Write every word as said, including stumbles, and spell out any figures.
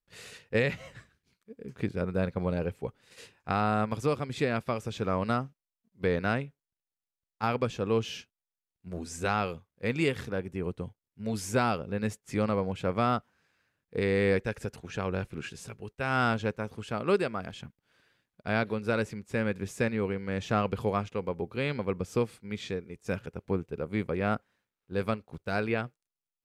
זה עדיין כמובן היה רפואה. המחזור החמישי היה הפרסה של העונה, בעיניי, ארבע שלוש מוזר, אין לי איך להגדיר אותו, מוזר לנס ציונה במושבה, הייתה קצת תחושה אולי אפילו של סבוטאז', הייתה תחושה, לא יודע מה היה שם. היה גונזלס עם צמד וסניור עם שער בכורה שלו בבוגרים, אבל בסוף מי שניצח את הפועל תל אביב היה לבן קוטליה,